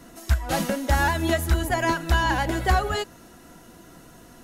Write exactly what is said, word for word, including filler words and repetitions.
قدام يسوع رحمة